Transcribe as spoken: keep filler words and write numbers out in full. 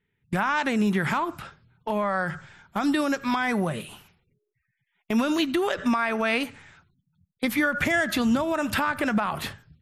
God, I need your help, or I'm doing it my way. And when we do it my way, if you're a parent, you'll know what I'm talking about.